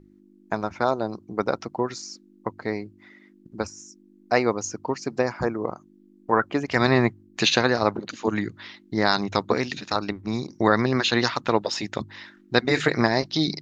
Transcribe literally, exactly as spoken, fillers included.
أنا فعلا بدأت كورس. أوكي. بس أيوة، بس الكورس بداية حلوة. وركزي كمان إنك تشتغلي على بورتفوليو، يعني طبقي اللي بتتعلميه واعملي مشاريع حتى لو بسيطة. ده بيفرق معاكي